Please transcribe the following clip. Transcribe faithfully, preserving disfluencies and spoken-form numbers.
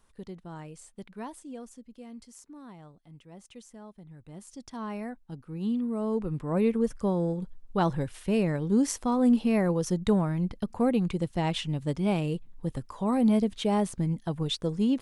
Good advice that Graciosa began to smile and dressed herself in her best attire, a green robe embroidered with gold, while her fair, loose-falling hair was adorned, according to the fashion of the day, with a coronet of jasmine of which the leaves